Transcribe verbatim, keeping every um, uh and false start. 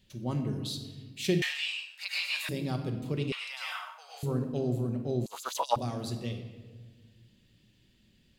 wonders should be picking a thing up and putting it down over and over and over for twelve hours a day.